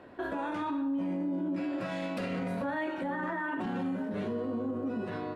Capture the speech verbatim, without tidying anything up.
from you.